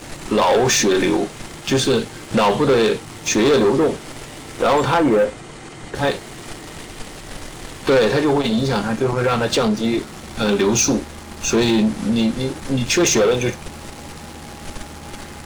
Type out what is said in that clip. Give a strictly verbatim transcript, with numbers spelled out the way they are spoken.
脑血流，就是脑部的血液流动，然后它也，它，对它就会影响它，就会让它降低呃流速，所以你你你缺血了就